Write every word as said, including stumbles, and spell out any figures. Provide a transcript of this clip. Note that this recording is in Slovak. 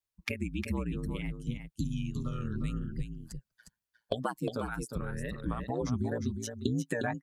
kedy vytvoril nejaký e-learning. Oba tieto nástroje vám môžu vyrobiť interaktívne